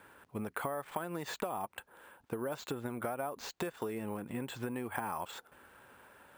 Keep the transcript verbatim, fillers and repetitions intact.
When the car finally stopped, the rest of them got out stiffly and went into the new house.